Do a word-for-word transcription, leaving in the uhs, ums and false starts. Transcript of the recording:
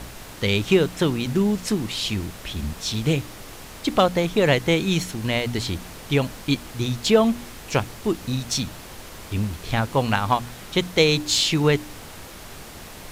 地叶作为女子受聘之礼，这包地叶内底意思呢，就是忠义立忠，绝不依止。因为听讲啦吼，这地树的